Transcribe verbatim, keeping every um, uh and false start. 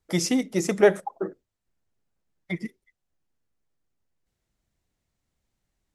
किसी किसी प्लेटफॉर्म, किसी